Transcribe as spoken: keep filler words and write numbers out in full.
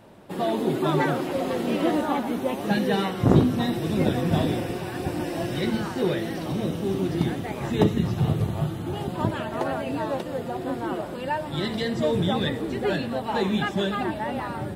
高度关注参加今天活动的领导有延吉市委常务副书记薛世强，延边州民委主任费玉春。